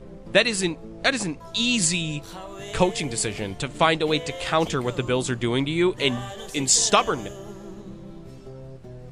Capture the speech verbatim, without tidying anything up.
That isn't that is an easy coaching decision to find a way to counter what the Bills are doing to you, and in stubbornness.